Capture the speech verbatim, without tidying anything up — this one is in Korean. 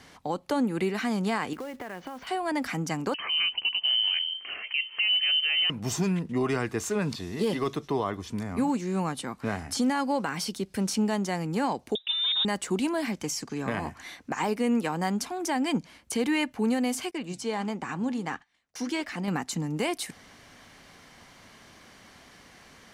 어떤 요리를 하느냐 이거에 따라서 사용하는 간장도 무슨 요리할 때 쓰는지 예. 이것도 또 알고 싶네요. 요 유용하죠. 네. 진하고 맛이 깊은 진간장은요. 나 조림을 할 때 쓰고요. 네. 맑은 연한 청장은 재료의 본연의 색을 유지하는 나물이나 국의 간을 맞추는데 주